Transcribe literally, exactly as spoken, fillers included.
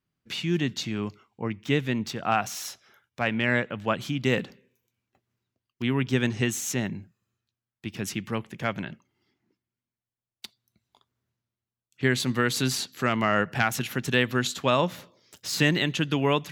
imputed to or given to us by merit of what he did. We were given his sin because he broke the covenant. Here are some verses from our passage for today, verse twelve. Sin entered the world